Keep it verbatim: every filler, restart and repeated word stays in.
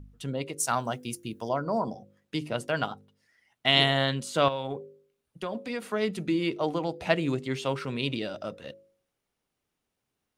to make it sound like these people are normal, because they're not. And so don't be afraid to be a little petty with your social media a bit.